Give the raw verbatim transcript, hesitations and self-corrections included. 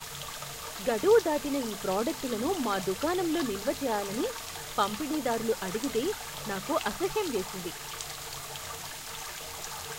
గడువు దాటిన ఈ ప్రాడక్టులను మా దుకాణంలో నిల్వ చేయాలని పంపిణీదారులు అడిగితే నాకు అసహ్యం వేసింది.